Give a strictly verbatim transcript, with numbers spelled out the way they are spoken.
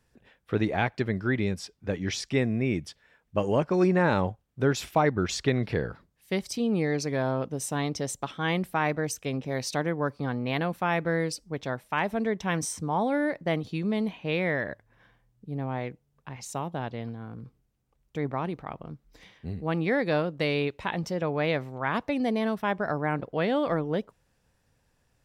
for the active ingredients that your skin needs. But luckily now, there's Fiber Skincare. fifteen years ago, the scientists behind Fiber Skincare started working on nanofibers, which are five hundred times smaller than human hair. You know, I, I saw that in um, Three Body Problem. Mm. One year ago, they patented a way of wrapping the nanofiber around oil or liquid